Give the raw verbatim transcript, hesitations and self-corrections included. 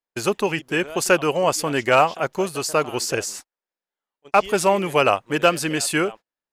Les autorités procéderont à son égard à cause de sa grossesse. À présent, nous voilà, mesdames et messieurs,